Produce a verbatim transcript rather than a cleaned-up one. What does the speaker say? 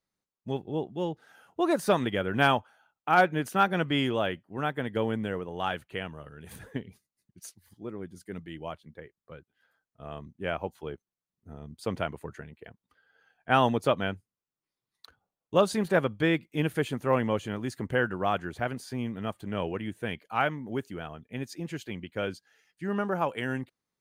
We'll we'll we'll we'll get something together. Now, I it's not going to be like we're not going to go in there with a live camera or anything. It's literally just going to be watching tape. But um, yeah, hopefully um, sometime before training camp. Alan, what's up, man? Love seems to have a big, inefficient throwing motion, at least compared to Rodgers. Haven't seen enough to know. What do you think? I'm with you, Alan. And it's interesting because if you remember how Aaron